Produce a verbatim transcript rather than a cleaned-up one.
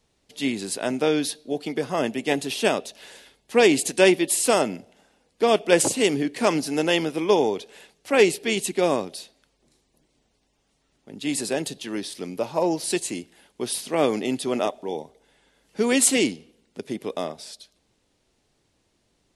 Jesus, and those walking behind began to shout, "Praise to David's son! God bless him who comes in the name of the Lord! Praise be to God!" When Jesus entered Jerusalem, the whole city was thrown into an uproar. "Who is he?" the people asked.